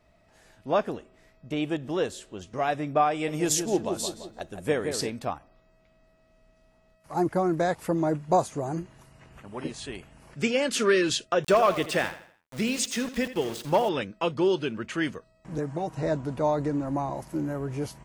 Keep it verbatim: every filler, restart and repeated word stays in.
Luckily, David Bliss was driving by in his school bus at the very same time. I'm coming back from my bus run. And what do you see? The answer is a dog attack. These two pit bulls mauling a golden retriever. They both had the dog in their mouth, and they were just